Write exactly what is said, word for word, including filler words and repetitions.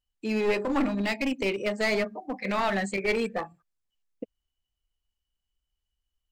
y vive como en una criteria, o sea, ellos como que no hablan, se gritan.